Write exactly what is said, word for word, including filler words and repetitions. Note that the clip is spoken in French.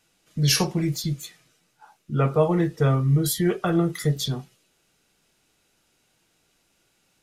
Des choix politiques ? La parole est à Monsieur Alain Chrétien.